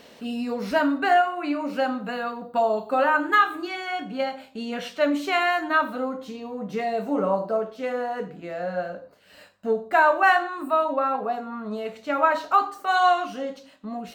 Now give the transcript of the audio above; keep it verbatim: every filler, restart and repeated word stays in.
I jużem był, jużem był po kolana w niebie i jeszczem się nawrócił, dziewulo, do ciebie. Pukałem, wołałem, nie chciałaś otworzyć, musiałem